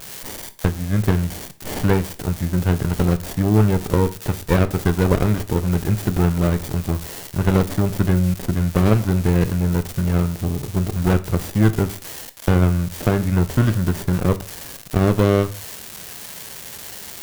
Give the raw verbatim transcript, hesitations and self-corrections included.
die sind ja nicht schlecht und die sind halt in Relation jetzt auch, das, er hat das ja selber angesprochen mit Instagram-Likes und so, in Relation zu dem, zu dem Wahnsinn, der in den letzten Jahren so rund um Rap passiert ist, ähm, fallen die natürlich ein bisschen ab, aber